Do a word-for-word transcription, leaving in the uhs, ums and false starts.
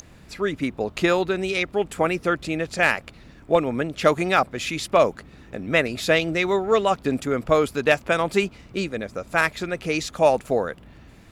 Three people killed in the April twenty thirteen attack, one woman choking up as she spoke, and many saying they were reluctant to impose the death penalty even if the facts in the case called for it.